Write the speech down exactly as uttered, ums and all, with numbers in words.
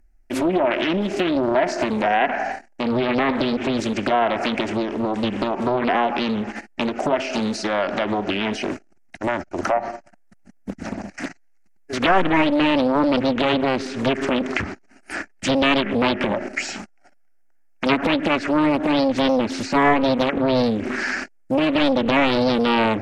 If we are anything less than that, then we are not being pleasing to God, I think, as we will be borne out in, in the questions uh, that will be answered. Amen. Okay. As God made man and woman, he gave us different genetic makeups. And I think that's one of the things in the society that we live in today, and uh,